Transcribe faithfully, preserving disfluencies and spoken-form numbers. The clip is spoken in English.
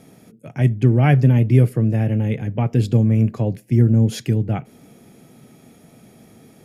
I derived an idea from that, and I, I bought this domain called fear no skill dot com.